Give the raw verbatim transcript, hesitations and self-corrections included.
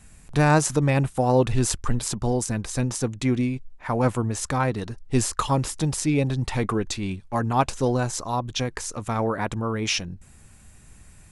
As the man followed his principles and sense of duty, however misguided, his constancy and integrity are not the less objects of our admiration.